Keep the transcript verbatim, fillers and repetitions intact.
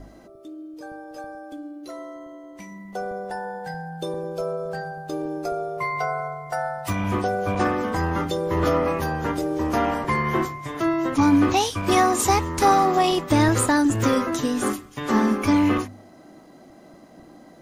One day we'll set away bell sounds to kiss a girl.